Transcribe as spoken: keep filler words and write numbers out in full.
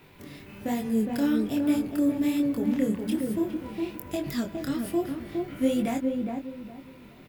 Và người con em đang cưu mang cũng được chúc phúc. Em thật có phúc vì đã